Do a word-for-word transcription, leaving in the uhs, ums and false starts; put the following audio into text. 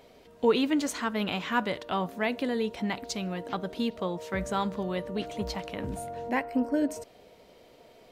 Or even just having a habit of regularly connecting with other people, for example with weekly check-ins. That concludes